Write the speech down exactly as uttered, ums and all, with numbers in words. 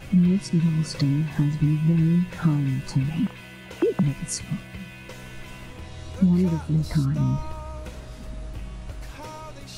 Miss Ralston has been very kind to me. That's wonderfully kind.